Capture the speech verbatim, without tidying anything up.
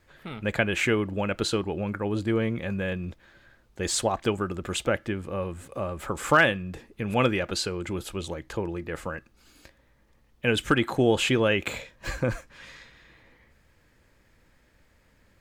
Hmm. They kind of showed one episode what one girl was doing, and then they swapped over to the perspective of, of her friend in one of the episodes, which was like totally different. And it was pretty cool. She like,